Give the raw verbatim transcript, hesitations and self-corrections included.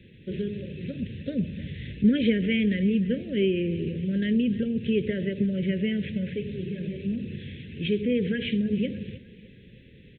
Moi, j'avais un ami blanc et mon ami blanc qui était avec moi, j'avais un Français qui était avec moi. J'étais vachement bien.